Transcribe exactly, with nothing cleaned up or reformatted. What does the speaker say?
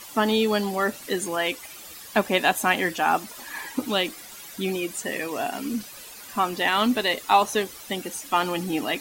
funny when Worf is like, okay, that's not your job. Like, you need to um, calm down. But I also think it's fun when he, like,